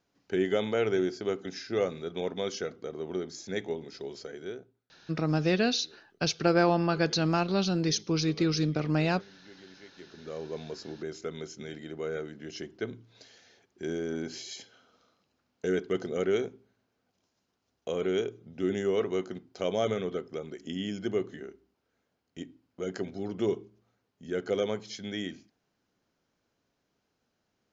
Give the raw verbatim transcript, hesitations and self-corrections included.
Peygamber devesi bakın şu anda normal şartlarda burada bir sinek olmuş olsaydı ramaderes es preveu emmagatzemar-les en dispositivs impermeables. Gelecek yakında avlanması bu beslenmesine ilgili bayağı video çektim. Ee, evet bakın arı arı dönüyor, bakın tamamen odaklandı, eğildi bakıyor. E, bakın vurdu, yakalamak için değil.